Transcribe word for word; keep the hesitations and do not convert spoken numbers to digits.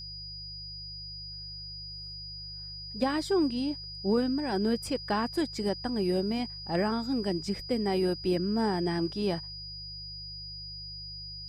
야숑기 오에머 노치 가츠치가 땅 요메 랑흥간 직대 나요 비마 남기